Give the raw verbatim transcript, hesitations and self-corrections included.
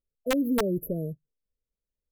aviator